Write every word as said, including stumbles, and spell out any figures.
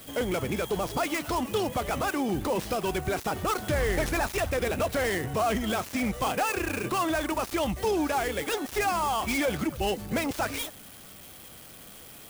En la avenida Tomás Valle con Tupac Amaru, costado de Plaza Norte, desde las siete de la noche. Baila sin parar, con la agrupación Pura Elegancia y el grupo Mensajito.